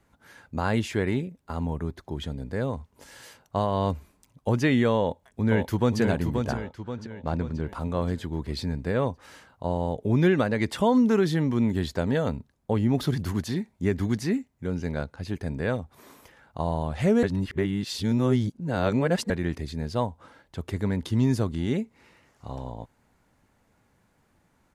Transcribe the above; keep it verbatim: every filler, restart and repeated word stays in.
마이쉐리 아모르 듣고 오셨는데요. 어, 어제 이어 오늘 어, 두 번째 오늘 날입니다. 두 번째, 두 번째, 많은 분들 반가워해주고 계시는데요. 어, 오늘 만약에 처음 들으신 분 계시다면 어, 이 목소리 누구지? 얘 누구지? 이런 생각 하실 텐데요. 어, 해외 베이시노이 나응원하시다리를 대신해서 저 개그맨 김인석이 어,